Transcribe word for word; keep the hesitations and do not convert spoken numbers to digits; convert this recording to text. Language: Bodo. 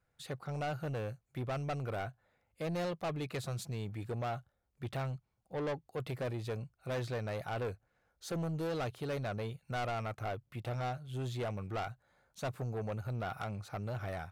सेबखांना होनो बिबान बानग्रा एन एल पाब्लिकेशन्सनि बिगोमा बिथां अलक अधिकारीजों रायज्लायनाय आरो सोमोन्दो लाखिलायनानै नारा नाथा बिथाङा जुजियामोनब्ला जाफुंगौमोन होनना आं साननो हाया।